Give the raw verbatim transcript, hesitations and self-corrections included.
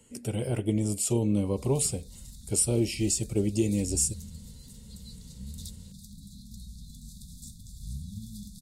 некоторые организационные вопросы, касающиеся проведения заседаний.